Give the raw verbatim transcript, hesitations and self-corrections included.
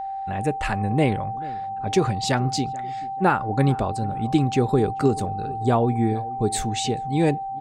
来在谈的内容啊就很相近，那我跟你保证了，一定就会有各种的邀约会出现，因为